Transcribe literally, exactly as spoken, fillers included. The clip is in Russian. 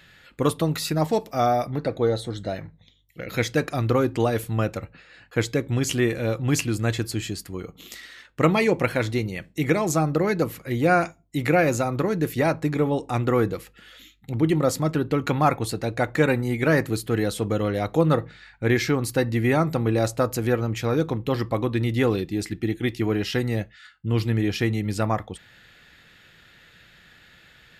Просто он ксенофоб, а мы такое осуждаем. Хэштег Android Life Matter. Хэштег мысли, э, мыслю значит существую. Про мое прохождение. Играл за андроидов. Я, играя за андроидов, я отыгрывал андроидов. Будем рассматривать только Маркуса, так как Кэра не играет в истории особой роли, а Коннор, решил он стать девиантом или остаться верным человеком, тоже погоды не делает, если перекрыть его решение нужными решениями за Маркус.